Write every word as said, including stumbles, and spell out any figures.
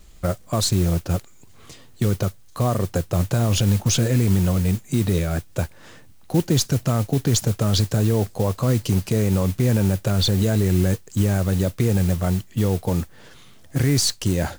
asioita, joita kartetaan. Tämä on se, niin kuin se eliminoinnin idea, että kutistetaan, kutistetaan sitä joukkoa kaikin keinoin, pienennetään sen jäljelle jäävän ja pienenevän joukon riskiä